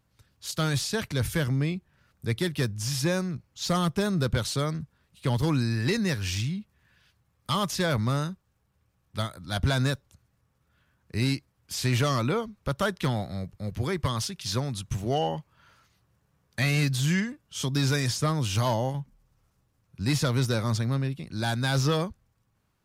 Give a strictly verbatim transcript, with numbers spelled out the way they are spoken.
c'est un cercle fermé de quelques dizaines, centaines de personnes qui contrôlent l'énergie entièrement dans la planète. Et ces gens-là, peut-être qu'on on, on pourrait y penser qu'ils ont du pouvoir indu sur des instances genre les services de renseignement américains, la NASA,